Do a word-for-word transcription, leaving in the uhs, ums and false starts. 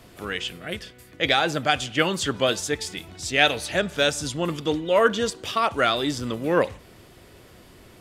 right? Hey guys, I'm Patrick Jones for Buzz sixty. Seattle's Hempfest is one of the largest pot rallies in the world.